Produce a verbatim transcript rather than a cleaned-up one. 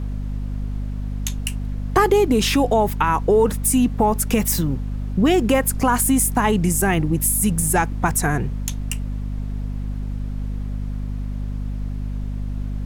Tade dey show off our old teapot kettle wey get classy style design with zigzag pattern.